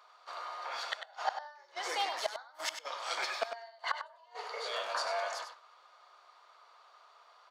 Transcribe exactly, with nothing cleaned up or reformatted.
You seem young, but how